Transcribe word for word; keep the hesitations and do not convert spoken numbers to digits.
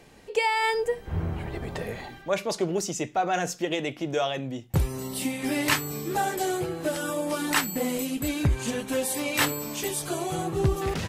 Je vais les buter. Moi je pense que Bruce il s'est pas mal inspiré des clips de R and B. Tu es ma number one baby, je te suis jusqu'au bout.